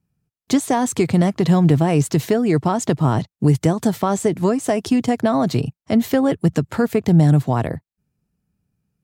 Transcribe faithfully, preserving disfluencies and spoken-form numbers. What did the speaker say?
Just ask your connected home device to fill your pasta pot with Delta Faucet Voice I Q technology and fill it with the perfect amount of water.